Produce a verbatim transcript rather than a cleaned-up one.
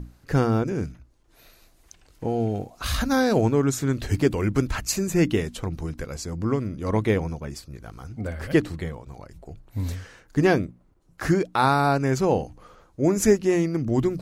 칸은 어, 하나의 언어를 쓰는 되게 넓은 닫힌 세계처럼 보일 때가 있어요. 물론 여러 개의 언어가 있습니다만 네. 크게 두 개의 언어가 있고 음. 그냥 그 안에서 온 세계에 있는 모든